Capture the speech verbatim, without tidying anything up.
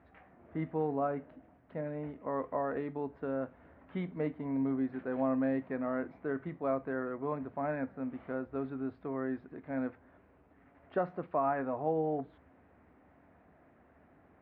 people like Kenny are, are able to keep making the movies that they want to make, and are there are people out there that are willing to finance them, because those are the stories that kind of justify the whole